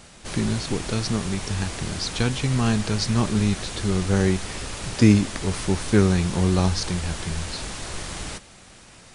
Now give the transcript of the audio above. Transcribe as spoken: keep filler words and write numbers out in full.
happiness, what does not lead to happiness. Judging mind does not lead to a very deep or fulfilling or lasting happiness.